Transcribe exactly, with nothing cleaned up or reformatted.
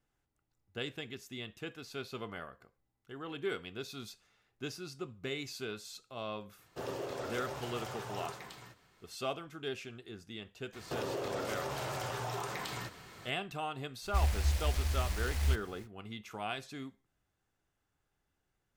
They think it's the antithesis of America. They really do. I mean, this is this is the basis of their political philosophy. The Southern tradition is the antithesis of America. Anton himself has spelled this out very clearly when he tries to